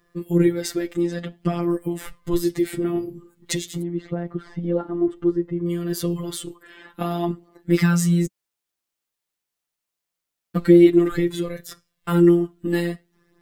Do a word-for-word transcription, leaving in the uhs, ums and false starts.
hovorí ve své knize The Power of Positive No, v češtině vyšla jako síla a moc pozitivního nesouhlasu. A vychází z takový jednoduchý vzorec. Ano, ne,